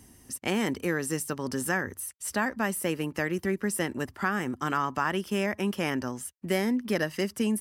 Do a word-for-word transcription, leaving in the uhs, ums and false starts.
and irresistible desserts. Start by saving thirty-three percent with Prime on all body care and candles. Then get a fifteen